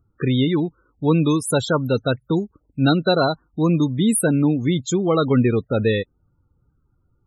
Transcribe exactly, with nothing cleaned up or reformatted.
ಕ್ರಿಯೆಯು ಒಂದು ಸಶಬ್ದ ತಟ್ಟು, ನಂತರ ಒಂದು ಬೀಸನ್ನು ವೀಚು ಒಳಗೊಂಡಿರುತ್ತದೆ.